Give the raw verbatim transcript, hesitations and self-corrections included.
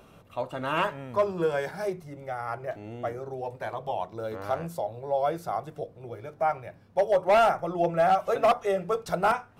เขาชนะก็เลยให้ทีมงานเนี่ยไปรวมแต่ละบอร์ดเลยทั้งสองร้อยสามสิบหกหน่วยเลือกตั้งเนี่ยปรากฏว่าพอรวมแล้วเอ้ยนับเองปุ๊บชนะ